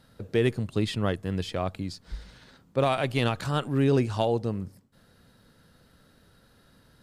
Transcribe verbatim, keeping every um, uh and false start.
a better completion rate than the Sharkies. But I, again, I can't really hold them